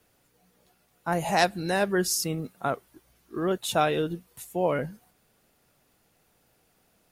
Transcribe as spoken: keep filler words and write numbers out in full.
I have never seen a Rothschild before.